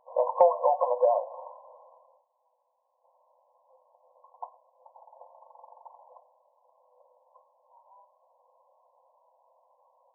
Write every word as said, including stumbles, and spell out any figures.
and fully open the gate.